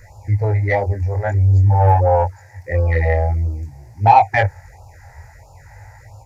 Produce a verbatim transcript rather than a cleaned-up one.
l'editoria, del giornalismo, eh, ma per